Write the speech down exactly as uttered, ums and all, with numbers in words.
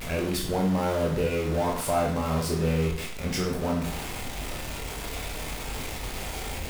at least one mile a day, walk five miles a day, and drink one